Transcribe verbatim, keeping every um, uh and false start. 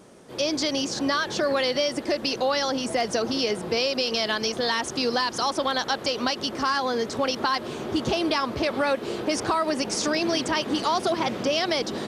Engine, he's not sure what it is. It could be oil, he said, so he is babying it on these last few laps. Also want to update Mikey Kyle in the twenty-five. He came down pit road. His car was extremely tight. He also had damage